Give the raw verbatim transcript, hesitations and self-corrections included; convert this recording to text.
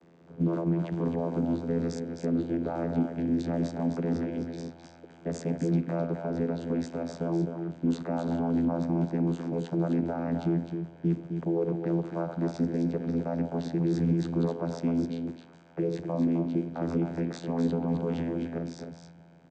Normalmente por volta dos dezesseis anos de idade eles já estão presentes. É sempre indicado fazer a sua extração nos casos onde nós não temos funcionalidade e por pelo fato desses dentes apresentarem possíveis riscos ao paciente, principalmente as infecções odontogênicas.